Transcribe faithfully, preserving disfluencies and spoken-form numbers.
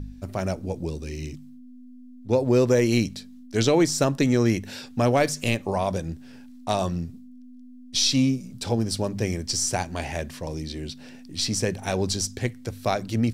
and find out what will they eat. What will they eat? There's always something you'll eat. My wife's Aunt Robin, um, she told me this one thing and it just sat in my head for all these years. She said, I will just pick the five, give me